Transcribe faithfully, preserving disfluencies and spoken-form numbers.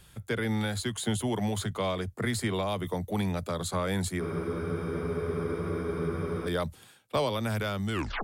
Teatterin syksyn suurmusikaali Prisilla Aavikon kuningatar saa ensi ja lavalla nähdään myös